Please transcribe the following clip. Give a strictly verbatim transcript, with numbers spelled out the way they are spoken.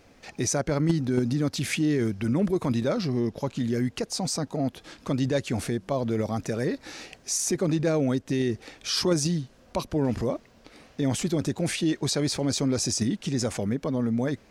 Et ça a permis de, d'identifier de nombreux candidats. Je crois qu'il y a eu quatre cent cinquante candidats qui ont fait part de leur intérêt. Ces candidats ont été choisis par Pôle emploi et ensuite ont été confiés au service formation de la C C I qui les a formés pendant le mois